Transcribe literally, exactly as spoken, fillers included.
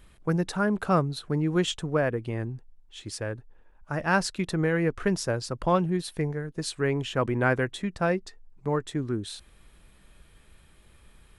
"When the time comes when you wish to wed again," she said, "I ask you to marry a princess upon whose finger this ring shall be neither too tight nor too loose."